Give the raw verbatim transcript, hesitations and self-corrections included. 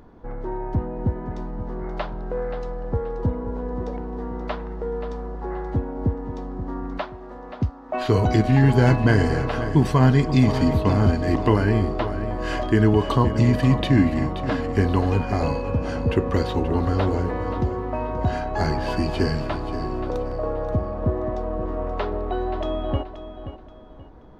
So if you're that man who find it easy flying a plane, then it will come easy to you in knowing how to press a woman like Icy J.